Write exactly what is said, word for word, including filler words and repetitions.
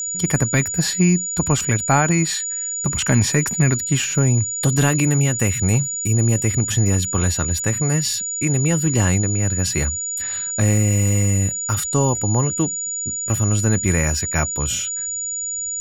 και κατ' επέκταση το πώς φλερτάρεις, το πώς κάνεις σεξ στην ερωτική σου ζωή. Το drag είναι μια τέχνη. Είναι μια τέχνη που συνδυάζει πολλές άλλες τέχνες. Είναι μια δουλειά, είναι μια εργασία. Ε, αυτό από μόνο του προφανώς δεν επηρέασε κάπως